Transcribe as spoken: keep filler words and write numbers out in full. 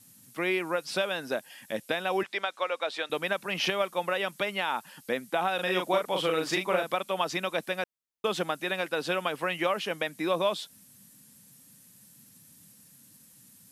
Free Red Sevens está en la última colocación. Domina Prince Cheval con Brian Peña. Ventaja de medio cuerpo sobre el cinco, el Parto Macino, que está en el segundo. Se mantiene en el tercero My Friend George en veintidós dos.